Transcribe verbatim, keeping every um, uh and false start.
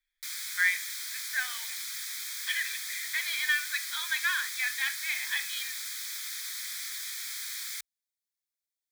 Right? So, and, and I was like, oh my god, yeah, that's it. I mean,